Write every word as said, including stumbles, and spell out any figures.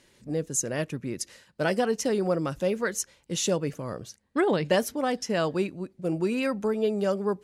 magnificent attributes. But I got to tell you, one of my favorites is Shelby Farms. Really? That's what I tell. We, we when we are bringing young